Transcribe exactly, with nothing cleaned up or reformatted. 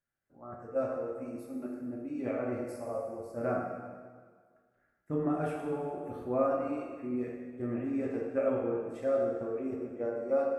وأتذاكر فيه سنة النبي عليه الصلاة والسلام. ثم أشكر إخواني في جمعية الدعوة والإرشاد وتوعية الجاليات